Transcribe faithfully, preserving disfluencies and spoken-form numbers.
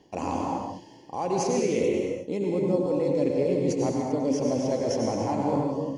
और इसीलिए इन मुद्दों को लेकर के विस्थापितों की समस्या का समाधान हो,